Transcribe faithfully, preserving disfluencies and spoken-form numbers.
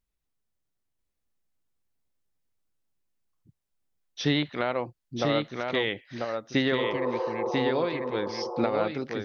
Sí, claro. La verdad es que sí llegó por mejor ir todo y pues la verdad el que